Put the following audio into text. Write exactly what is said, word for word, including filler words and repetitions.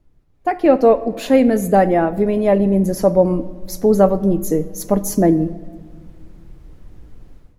Takie oto uprzejme zdania wymieniali między sobą współzawodnicy, sportsmeni.